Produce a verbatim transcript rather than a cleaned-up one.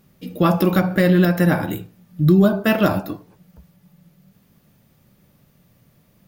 e quattro cappelle laterali, due per lato.